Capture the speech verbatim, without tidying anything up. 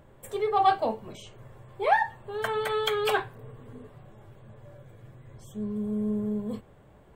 Gibi baba kokmuş. Ya? Su.